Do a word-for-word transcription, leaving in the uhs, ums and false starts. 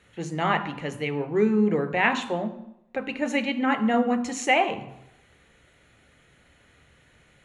It was not because they were rude or bashful, but because I did not know what to say.